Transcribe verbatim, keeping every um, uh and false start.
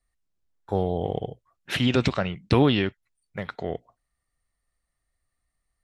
こう、フィードとかにどういう、なんかこう、